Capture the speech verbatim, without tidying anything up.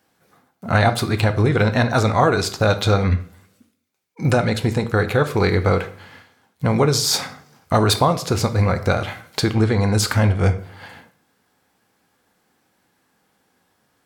I absolutely can't believe it. And, and as an artist, that um, that makes me think very carefully about, you know, what is our response to something like that, to living in this kind of a